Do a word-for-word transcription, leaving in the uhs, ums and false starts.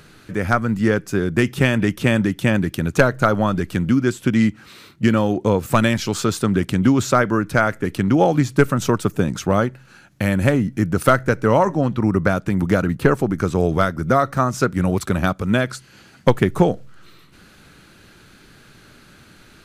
They haven't yet. Uh, they can, they can, they can, they can attack Taiwan. They can do this to the, you know, uh, financial system. They can do a cyber attack. They can do all these different sorts of things, right? And hey, it, the fact that they are going through the bad thing, we got to be careful because the whole wag the dog concept, you know, what's going to happen next. Okay, cool.